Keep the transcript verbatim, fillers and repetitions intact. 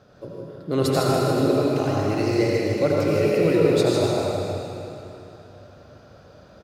nonostante la lunga battaglia dei residenti del quartiere che volevano salvarlo.